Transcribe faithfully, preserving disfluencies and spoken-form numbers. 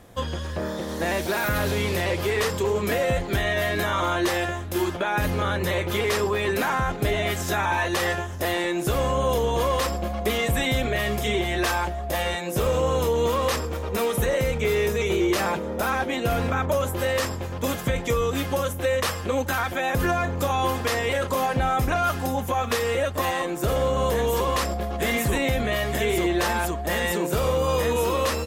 Nèg la lui nèg tout met men en l'air. Tout Batman nèg will not make silent. Enzo, busy men killer. Enzo, nous c'est guérilla. Babylon va poster, tout fait que riposter. Nous ka fait blood corps, payer qu'on en bloc ou faut veiller comme Enzo, busy men killer. Enzo.